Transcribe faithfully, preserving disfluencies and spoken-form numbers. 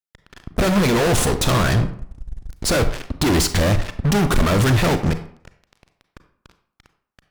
But I'm having an awful time. So, dearest Claire, do come over and help me.